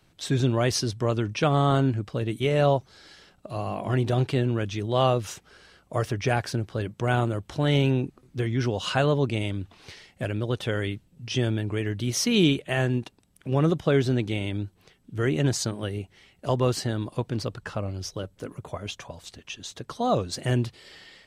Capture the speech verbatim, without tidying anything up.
Susan Rice's brother John, who played at Yale, uh, Arnie Duncan, Reggie Love, Arthur Jackson, who played at Brown. They're playing their usual high-level game at a military gym in Greater D C, and one of the players in the game, very innocently, elbows him, opens up a cut on his lip that requires twelve stitches to close. And